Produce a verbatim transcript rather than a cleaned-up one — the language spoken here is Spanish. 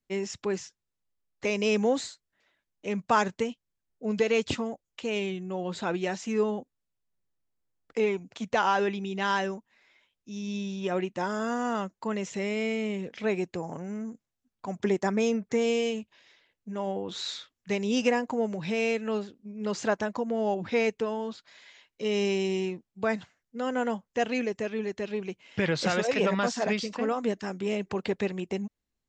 Es, pues tenemos en parte un derecho que nos había sido eh, quitado, eliminado, y ahorita con ese reggaetón completamente nos denigran como mujer, nos, nos tratan como objetos. eh, bueno, no, no, no, terrible, terrible, terrible. Pero Eso ¿sabes qué es lo debiera más pasar aquí en triste? Colombia también, porque permiten.